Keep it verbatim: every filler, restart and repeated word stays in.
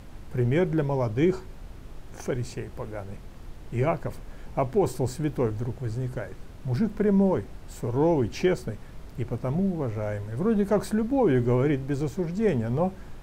Пример для молодых, фарисей поганый. Иаков, апостол святой, вдруг возникает. Мужик прямой, суровый, честный и потому уважаемый. Вроде как с любовью говорит, без осуждения, но